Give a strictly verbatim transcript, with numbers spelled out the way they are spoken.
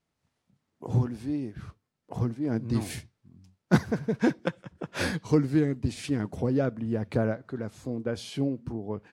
relever, relever un défi. relever un défi incroyable. Il n'y a qu'à la, que la Fondation pour